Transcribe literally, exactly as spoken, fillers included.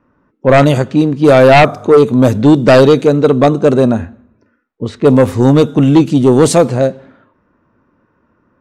قرآن حکیم کی آیات کو ایک محدود دائرے کے اندر بند کر دینا ہے، اس کے مفہوم کلی کی جو وسعت ہے